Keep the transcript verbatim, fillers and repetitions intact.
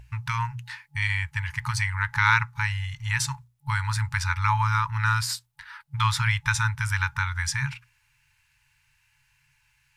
eh, tener que conseguir una carpa y, y eso. Podemos empezar la boda unas dos horitas antes del atardecer.